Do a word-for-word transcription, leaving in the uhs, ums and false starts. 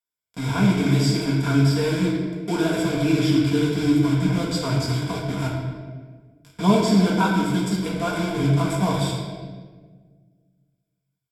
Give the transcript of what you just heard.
Nein, gemäß Anzählen oder evangelischen Kirchen von über zwanzig Orten an. neunzehnhundertachtundvierzig etwa in Ulm am Forst.